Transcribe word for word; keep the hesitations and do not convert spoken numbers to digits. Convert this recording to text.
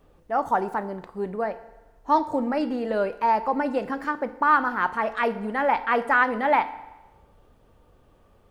แล้วก็ขอรีฟันเงินคืนด้วยห้องคุณไม่ดีเลยแอร์ก็ไม่เย็นข้างๆเป็นป้ามหาภัยไออยู่นั่นแหละไอจามอยู่นั่นแหละ